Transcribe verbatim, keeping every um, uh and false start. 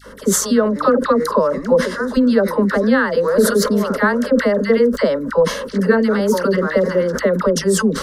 che sia un corpo a corpo, quindi accompagnare, questo significa anche perdere il tempo. Il grande maestro del perdere il tempo è Gesù,